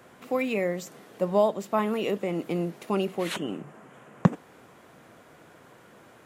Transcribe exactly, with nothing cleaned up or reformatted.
Four years, the vault was finally opened in twenty fourteen.